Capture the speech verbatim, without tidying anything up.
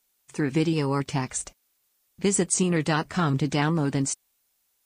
through video or text. Visit Scener dot com to download and